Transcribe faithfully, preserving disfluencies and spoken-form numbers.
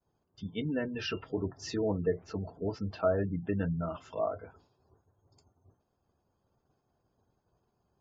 Die inländische Produktion deckt zum großen Teil die Binnennachfrage.